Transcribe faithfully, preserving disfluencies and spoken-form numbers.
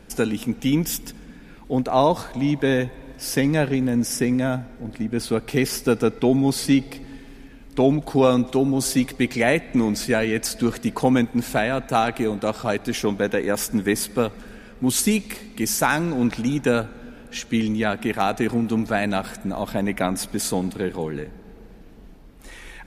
priesterlichen Dienst und auch, liebe Sängerinnen, Sänger und liebes Orchester der Dommusik, Domchor und Dommusik begleiten uns ja jetzt durch die kommenden Feiertage und auch heute schon bei der ersten Vesper. Musik, Gesang und Lieder spielen ja gerade rund um Weihnachten auch eine ganz besondere Rolle.